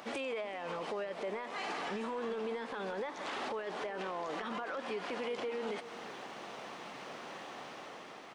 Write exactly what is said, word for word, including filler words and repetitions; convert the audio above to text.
ティであのこうやってね、日本の皆さんがねこうやってあの頑張ろうって言ってくれてるんです。